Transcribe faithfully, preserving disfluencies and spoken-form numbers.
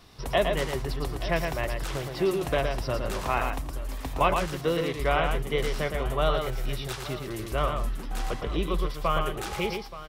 It's evident this was a chess match between two of the best in Southern Ohio. Washington's ability to drive and did served them well against Eastern's two three zone, but the Eagles responded with pace